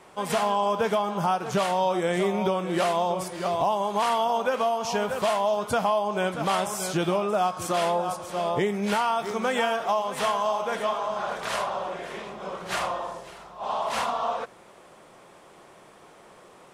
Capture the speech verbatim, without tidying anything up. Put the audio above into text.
آزادگان هر جای این دنیاست، آماده باشه فاتحان مسجد الاقصاست. این نغمه آزادگان هر جای این دنیاست.